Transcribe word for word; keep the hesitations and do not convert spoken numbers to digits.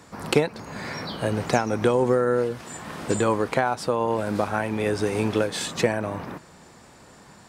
Kent and the town of Dover, the Dover Castle, and behind me is the English Channel.